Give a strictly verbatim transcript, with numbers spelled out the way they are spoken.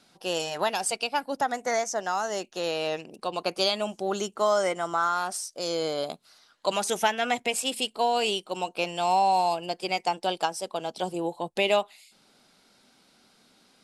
que, bueno, se quejan justamente de eso, ¿no? De que como que tienen un público de nomás, eh, como su fandom específico y como que no, no tiene tanto alcance con otros dibujos. Pero